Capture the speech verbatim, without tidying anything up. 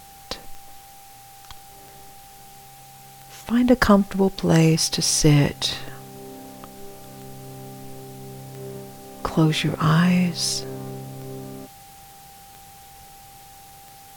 Find a comfortable place to sit. Close your eyes.